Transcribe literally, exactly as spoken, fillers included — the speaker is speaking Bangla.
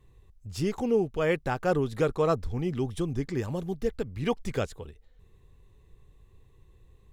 যে কোনও উপায়ে টাকা রোজগার করা ধনী লোকজন দেখলে আমার মধ্যে একটা বিরক্তি কাজ করে।